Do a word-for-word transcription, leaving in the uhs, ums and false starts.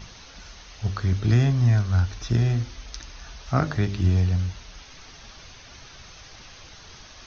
укрепление ногтей акригелем.